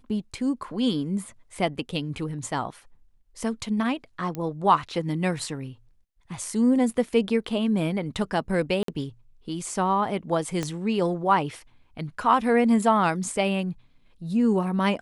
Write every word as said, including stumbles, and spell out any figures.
be two queens," said the king to himself. "So tonight I will watch in the nursery." As soon as the figure came in and took up her baby, he saw it was his real wife, and caught her in his arms, saying, "You are my